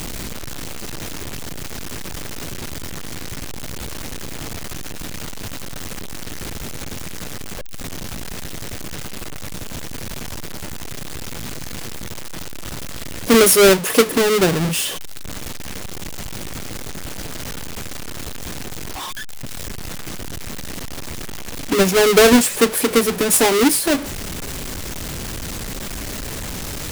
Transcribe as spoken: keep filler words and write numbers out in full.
Mas é, porque é que não andamos? Mas não andamos porque ficas a pensar nisso?